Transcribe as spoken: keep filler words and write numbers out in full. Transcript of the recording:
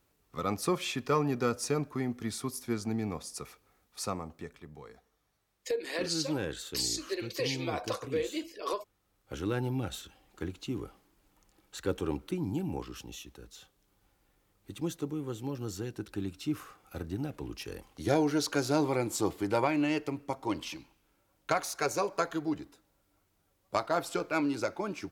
Воронцов считал недооценку им присутствия знаменосцев в самом пекле боя. Ты знаешь, Самир, что это не мой каприз, а желание массы, коллектива, с которым ты не можешь не считаться. Ведь мы с тобой, возможно, за этот коллектив ордена получаем. Я уже сказал, Воронцов, и давай на этом покончим. Как сказал, так и будет. Пока все там не закончу,